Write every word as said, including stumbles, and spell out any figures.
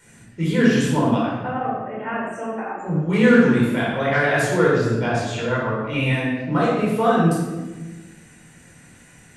The years just flown by. Oh, it has so fast. Weirdly fast. Like, I, I swear this is the fastest year ever. And it might be fun